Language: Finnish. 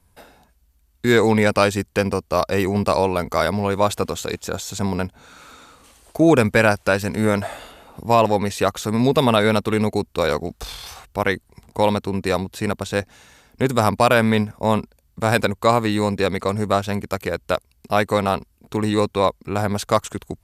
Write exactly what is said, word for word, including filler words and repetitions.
yöunia tai sitten tota, ei unta ollenkaan. Ja mulla oli vasta tuossa itse asiassa semmoinen kuuden perättäisen yön valvomisjakso. Muutamana yönä tuli nukuttua joku pff, pari, kolme tuntia, mutta siinäpä se nyt vähän paremmin. Olen vähentänyt kahvinjuontia, mikä on hyvä senkin takia, että aikoinaan tuli juotua lähemmäs kaksikymmentä kuppia